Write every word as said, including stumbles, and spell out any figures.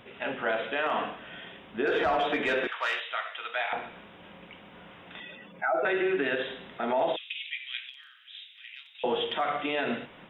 and press down. This helps to get the clay stuck to the bath. As I do this, I'm also keeping my arms, my elbows tucked in